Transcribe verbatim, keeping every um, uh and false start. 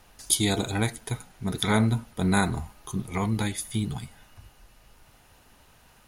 Kiel rekta malgranda banano kun rondaj finoj.